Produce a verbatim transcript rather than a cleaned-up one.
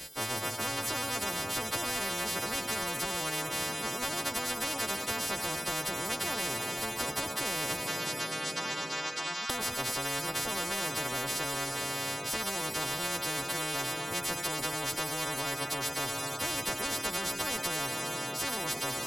Itsetuntemusta, vuorovaikutusta, kehitä ystävyystaitoja, sivusta.